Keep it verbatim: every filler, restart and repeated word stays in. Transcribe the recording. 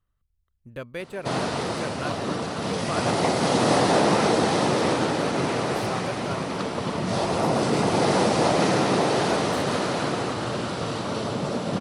ਡੱਬੇ ਝਰਨਾ ਇੱਕ ਝਰਨਾ ਹੈ ਜੋ ਭਾਰਤ ਦੇ